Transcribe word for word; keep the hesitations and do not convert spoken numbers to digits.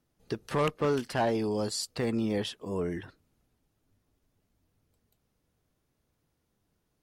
The purple tie was ten years old.